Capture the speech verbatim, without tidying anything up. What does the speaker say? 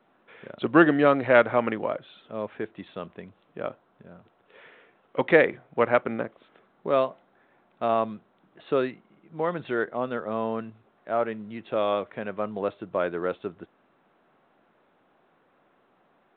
Yeah. So Brigham Young had how many wives? Oh, fifty-something. Yeah. Yeah. Okay, what happened next? Well, um, so Mormons are on their own out in Utah, kind of unmolested by the rest of the